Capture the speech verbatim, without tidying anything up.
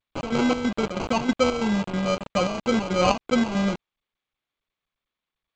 sumamente interesante y me gustaría que me leas